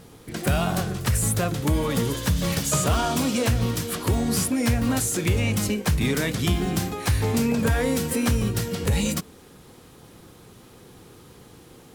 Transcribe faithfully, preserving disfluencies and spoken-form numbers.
Так с тобою самые вкусные на свете пироги. Да и ты, да и ты.